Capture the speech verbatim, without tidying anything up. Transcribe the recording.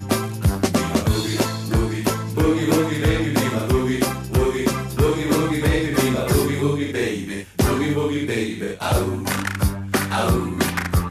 Boogie, baby, boogie, boogie, baby, oh, oh.